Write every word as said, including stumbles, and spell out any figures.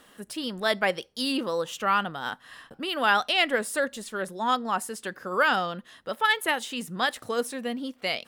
the team led by the evil Astronema. Meanwhile, Andros searches for his long-lost sister Couronne, but finds out she's much closer than he thinks.